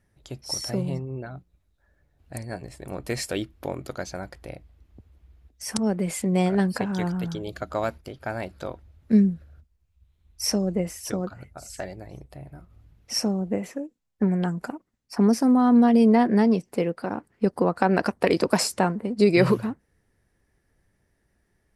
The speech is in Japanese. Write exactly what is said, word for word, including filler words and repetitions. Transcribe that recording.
結構大そう、変な、あれなんですね。もうテスト一本とかじゃなくて、そうですね。なんか、積極的に関わっていかないとうん、そうです、そう評価です。がされないみたいな。そうです。でもなんか、そもそもあんまりな、何言ってるかよくわかんなかったりとかしたんで、授業うん。が。